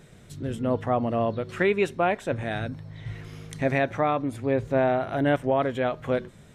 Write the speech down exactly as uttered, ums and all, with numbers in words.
there's no problem at all. But previous bikes I've had have had problems with uh, enough wattage output